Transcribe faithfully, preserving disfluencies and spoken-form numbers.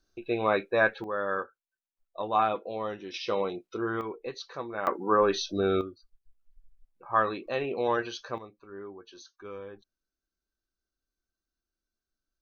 anything like that to where a lot of orange is showing through. It's coming out really smooth. Hardly any orange is coming through, which is good.